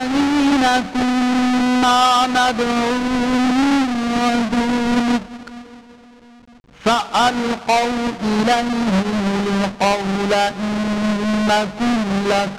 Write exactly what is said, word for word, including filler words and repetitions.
كنا ندعو من دونك فألقوا إليهم القول إنكم لكاذبون